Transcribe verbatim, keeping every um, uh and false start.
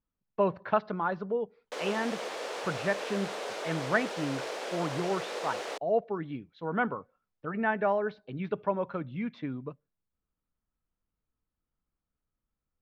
both customizable and projections and rankings for your site, all for you. So remember, thirty-nine dollars and use the promo code YouTube.